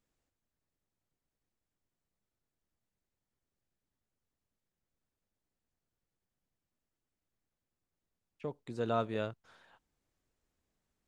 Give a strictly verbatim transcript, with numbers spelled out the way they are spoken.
Çok güzel abi ya.